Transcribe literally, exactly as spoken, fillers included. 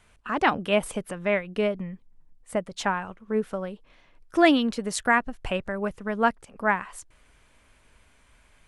"I don't guess hit's a very good 'un," said the child ruefully, clinging to the scrap of paper with a reluctant grasp.